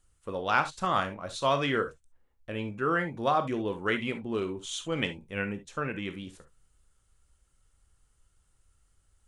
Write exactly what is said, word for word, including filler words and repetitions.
For the last time I saw the earth, an enduring globule of radiant blue swimming in an eternity of ether.